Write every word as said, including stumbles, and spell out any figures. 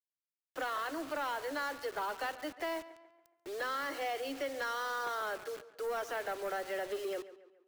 ਭਰਾ ਨੂੰ ਭਰਾ ਦੇ ਨਾਲ ਜੁਦਾ ਕਰ ਦਿੱਤਾ, ਨਾ ਹੈਰੀ ਤੇ ਨਾ ਦੂਆ ਸਾਡਾ ਮੁੰਡਾ ਜਿਹੜਾ ਵਿਲੀਅਮ।